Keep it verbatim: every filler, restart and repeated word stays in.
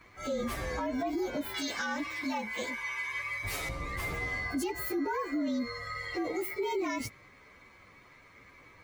और वही उसकी आंख लग गई। जब सुबह हुई तो उसने नाश्ता